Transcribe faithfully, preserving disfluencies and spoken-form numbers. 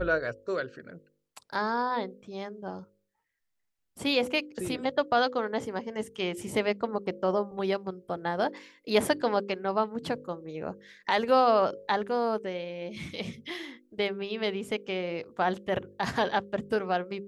lo hagas tú al final. Ah, entiendo. Sí, es que sí me he Sí, topado con unas imágenes que sí se ve como que todo muy amontonado y eso como que no va mucho conmigo. Algo, algo de, de mí me dice que va a, alter- a a perturbar mi